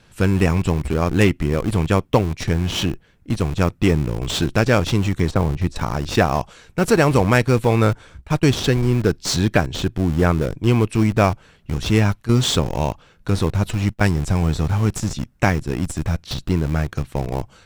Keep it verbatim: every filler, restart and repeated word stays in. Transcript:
分两种主要类别哦，一种叫动圈式，一种叫电容式，大家有兴趣可以上网去查一下哦。那这两种麦克风呢，它对声音的质感是不一样的。你有没有注意到，有些啊歌手哦，歌手他出去办演唱会的时候，他会自己带着一支他指定的麦克风哦。